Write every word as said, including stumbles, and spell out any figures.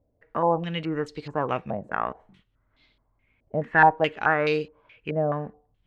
oh, I'm going to do this because I love myself. In fact, like I, you know,